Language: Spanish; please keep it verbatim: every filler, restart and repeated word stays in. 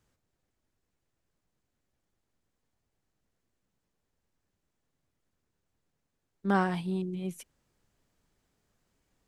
Imagínese.